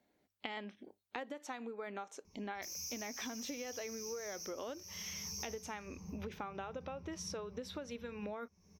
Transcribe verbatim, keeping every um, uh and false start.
And at that time, we were not in our in our country yet. Like, we were abroad at the time we found out about this. So this was even more